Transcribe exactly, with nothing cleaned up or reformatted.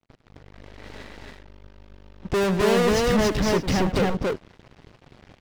There are various types of template